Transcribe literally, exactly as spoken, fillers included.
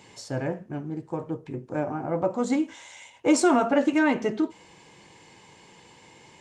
essere, non mi ricordo più, una roba così, e insomma praticamente tutti